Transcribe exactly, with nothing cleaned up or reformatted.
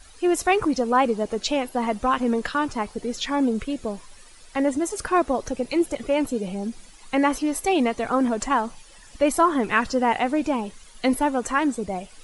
He was frankly delighted at the chance that had brought him in contact with these charming people, and as Missus Carbolt took an instant fancy to him, and as he was staying at their own hotel, they saw him after that every day, and several times a day.